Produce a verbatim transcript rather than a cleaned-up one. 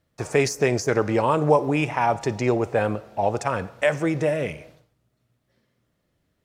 to face things that are beyond what we have to deal with them all the time, every day.